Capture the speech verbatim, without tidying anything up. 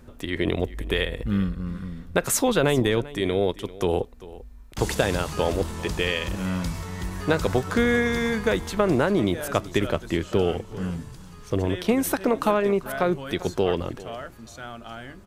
っていうふうに思ってて、うんうんうん、なんかそうじゃないんだよっていうのをちょっと解きたいなとは思ってて、うん、なんか僕が一番何に使ってるかっていうと、うん、その検索の代わりに使うっていうことなんです。